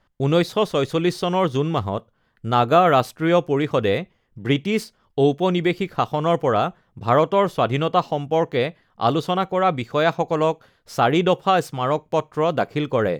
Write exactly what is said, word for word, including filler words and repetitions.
ঊনৈছশ ছয়চল্লিছ চনৰ জুন মাহত নাগা ৰাষ্ট্ৰীয় পৰিষদে ব্ৰিটিছ ঔপনিৱেশিক শাসনৰ পৰা ভাৰতৰ স্বাধীনতা সম্পৰ্কে আলোচনা কৰা বিষয়াসকলক চাৰি দফা স্মাৰক পত্ৰ দাখিল কৰে।